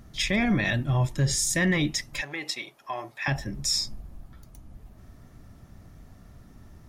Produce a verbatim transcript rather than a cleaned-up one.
Chairman of the Senate Committee on Patents.